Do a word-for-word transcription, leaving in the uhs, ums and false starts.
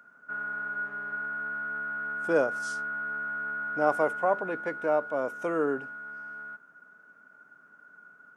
fifths. Now if I've properly picked up a third